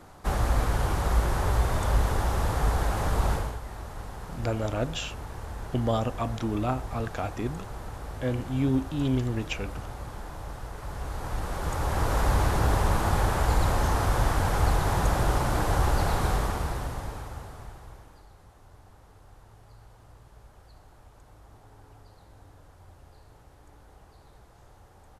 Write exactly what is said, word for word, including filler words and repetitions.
Dana Raj, Umar Abdullah Al-Khatib, and Yu Yiming Richard.